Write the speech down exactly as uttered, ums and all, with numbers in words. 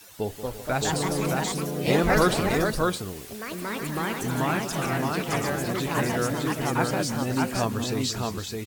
both professionally and personally. And personally. In my time, in my time, educator, I've had many conversations.